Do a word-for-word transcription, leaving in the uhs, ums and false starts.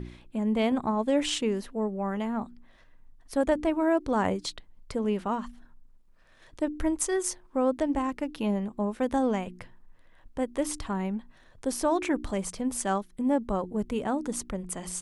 and then all their shoes were worn out, so that they were obliged to leave off. The princes rowed them back again over the lake, but this time the soldier placed himself in the boat with the eldest princess,